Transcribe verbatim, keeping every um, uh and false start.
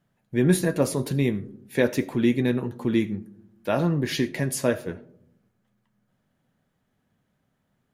Wir müssen etwas unternehmen, verehrte Kolleginnen und Kollegen, daran besteht kein Zweifel.